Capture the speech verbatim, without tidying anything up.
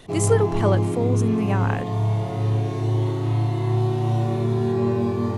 This little pellet falls in the yard.